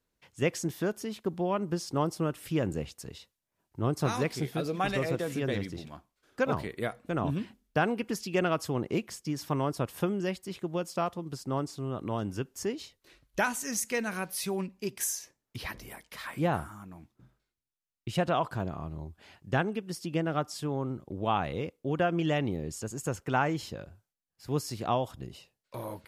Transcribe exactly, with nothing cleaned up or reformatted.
sechsundvierzig geboren bis neunzehnhundertvierundsechzig. neunzehnhundertsechsundvierzig ah, okay. Also meine bis Eltern sind Babyboomer. Genau, okay, ja. genau. Mhm. Dann gibt es die Generation X, die ist von neunzehnhundertfünfundsechzig Geburtsdatum bis neunzehnhundertneunundsiebzig. Das ist Generation X. Ich hatte ja keine ja. Ahnung. Ich hatte auch keine Ahnung. Dann gibt es die Generation Y oder Millennials. Das ist das Gleiche. Das wusste ich auch nicht. Okay.